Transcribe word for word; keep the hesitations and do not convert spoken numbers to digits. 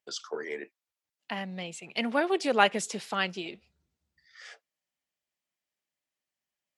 was created. Amazing. And where would you like us to find you?